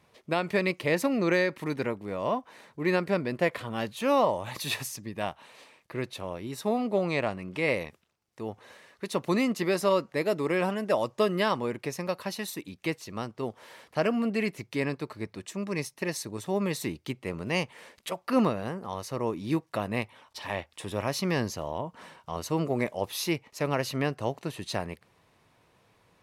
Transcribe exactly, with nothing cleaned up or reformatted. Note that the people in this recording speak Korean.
남편이 계속 노래 부르더라고요. 우리 남편 멘탈 강하죠? 해주셨습니다. 그렇죠. 이 소음공해라는 게 또 그렇죠. 본인 집에서 내가 노래를 하는데 어떻냐 뭐 이렇게 생각하실 수 있겠지만 또 다른 분들이 듣기에는 또 그게 또 충분히 스트레스고 소음일 수 있기 때문에 조금은 어, 서로 이웃 간에 잘 조절하시면서 어, 소음공해 없이 생활하시면 더욱더 좋지 않을까.